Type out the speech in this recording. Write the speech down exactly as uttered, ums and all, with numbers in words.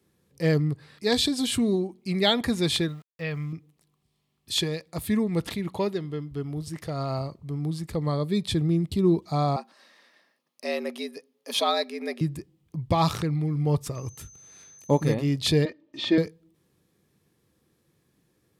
יש איזשהו עניין כזה של, שאפילו מתחיל קודם במוזיקה, במוזיקה מערבית, של מין כאילו, נגיד, אפשר להגיד, נגיד, באך אל מול מוצרט. אוקיי. נגיד, ש...